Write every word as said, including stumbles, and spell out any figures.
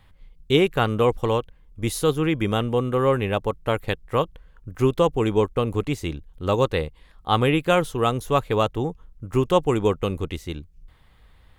এই কাণ্ডৰ ফলত বিশ্বজুৰি বিমানবন্দৰৰ নিৰাপত্তাৰ ক্ষেত্ৰত দ্ৰুত পৰিৱৰ্তন ঘটিছিল, লগতে আমেৰিকাৰ চোৰাংচোৱা সেৱাতো দ্ৰুত পৰিৱৰ্তন ঘটিছিল।